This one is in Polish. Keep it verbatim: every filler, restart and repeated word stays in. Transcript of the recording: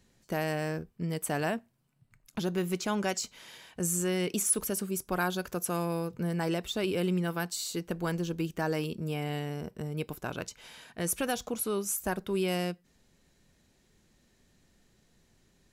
te cele, żeby wyciągać z, i z sukcesów, i z porażek to, co najlepsze i eliminować te błędy, żeby ich dalej nie, nie powtarzać. Sprzedaż kursu startuje